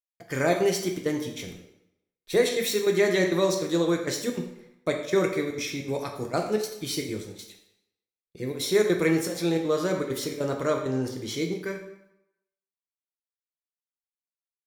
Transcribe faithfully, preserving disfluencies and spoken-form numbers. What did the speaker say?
крайности педантичен. Чаще всего дядя одевался в деловой костюм, подчеркивающий его аккуратность и серьезность. Его серые проницательные глаза были всегда направлены на собеседника,